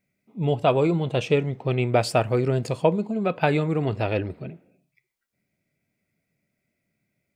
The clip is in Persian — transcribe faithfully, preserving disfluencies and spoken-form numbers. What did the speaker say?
محتوایی رو منتشر میکنیم، بسترهایی رو انتخاب میکنیم و پیامی رو منتقل میکنیم.